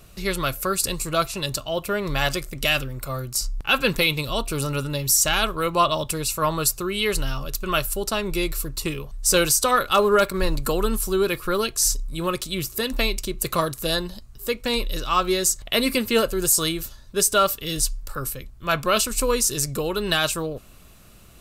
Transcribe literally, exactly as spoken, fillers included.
Here's my first introduction into altering Magic the Gathering cards. I've been painting altars under the name Sad Robot Altars for almost three years now. It's been my full-time gig for two. So to start, I would recommend Golden Fluid acrylics. You want to use thin paint to keep the card thin. Thick paint is obvious, and you can feel it through the sleeve. This stuff is perfect. My brush of choice is Golden Natural.